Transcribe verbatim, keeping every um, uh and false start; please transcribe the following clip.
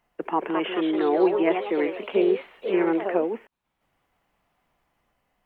the population know, yes, there is a case here on the coast.